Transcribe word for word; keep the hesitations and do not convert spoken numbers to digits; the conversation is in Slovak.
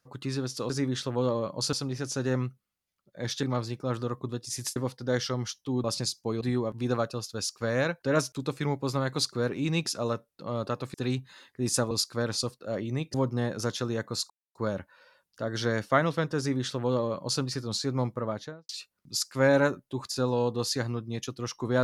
roku devätnásť vyšlo v osemdesiatsedem, ešte má vznikla až do roku dvetisíc vo vtedajšom štúdiu vlastne spojil a vydavateľstve Square. Teraz túto firmu poznáme ako Square Enix, ale táto tri, kedy sa volal Square Soft a Enix, pôvodne začali ako Square. Takže Final Fantasy vyšlo v osemdesiatom siedmom prvá časť. Square tu chcelo dosiahnuť niečo trošku viac